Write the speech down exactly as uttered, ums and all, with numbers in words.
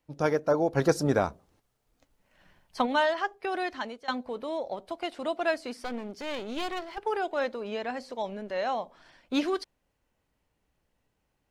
검토하겠다고 밝혔습니다. 정말 학교를 다니지 않고도 어떻게 졸업을 할 수 있었는지 이해를 해보려고 해도 이해를 할 수가 없는데요. 이후